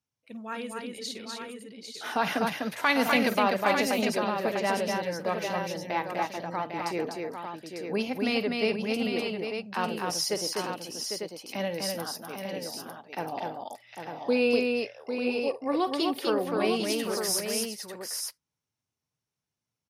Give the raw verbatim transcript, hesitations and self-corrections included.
And why is it an issue? Why is it an issue? I, I'm trying to think about if I just think about put it out as an introduction and back up, I probably do. We have made a big deal out of the city, and it is not at all. We we we're looking for ways to expand